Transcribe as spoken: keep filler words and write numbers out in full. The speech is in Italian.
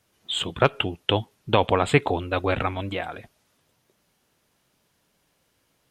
Soprattutto dopo la seconda guerra mondiale.